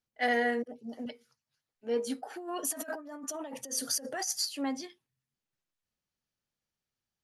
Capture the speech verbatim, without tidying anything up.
Euh, mais, mais du coup, ça fait combien de temps là que t'es sur ce poste, tu m'as dit?